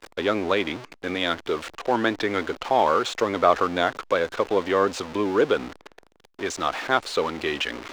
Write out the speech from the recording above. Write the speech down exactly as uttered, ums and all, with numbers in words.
A young lady, in the act of tormenting a guitar strung about her neck by a couple of yards of blue ribbon, is not half so engaging